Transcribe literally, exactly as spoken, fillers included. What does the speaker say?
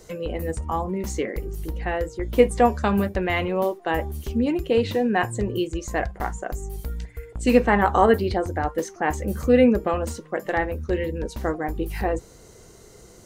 me in this all new series because your kids don't come with the manual, but communication, that's an easy setup process. So you can find out all the details about this class, including the bonus support that I've included in this program, because